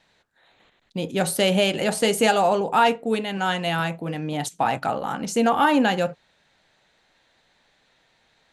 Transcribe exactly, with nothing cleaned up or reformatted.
Niin jos ei, heille, jos ei siellä ole ollut aikuinen nainen ja aikuinen mies paikallaan, niin siinä on aina jo